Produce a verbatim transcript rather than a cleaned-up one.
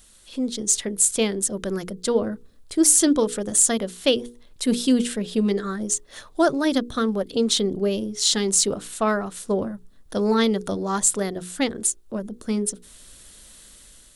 Hinges turned stands open like a door, too simple for the sight of faith, too huge for human eyes. What light upon what ancient ways shines to a far-off floor, the line of the lost land of France, or the plains of